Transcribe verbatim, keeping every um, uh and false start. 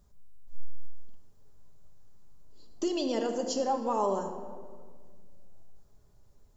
ты меня разочаровала